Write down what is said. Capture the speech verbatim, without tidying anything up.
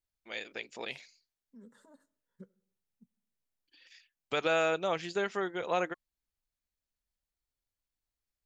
thankfully. But uh no, she's there for a, good- a lot of great.